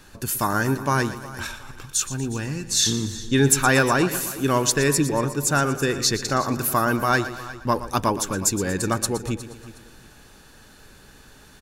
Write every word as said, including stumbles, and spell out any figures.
defined by about twenty words. Mm. Your entire life. You know, I was thirty-one at the time, I'm thirty-six now. I'm defined by about, about twenty words, and that's what people...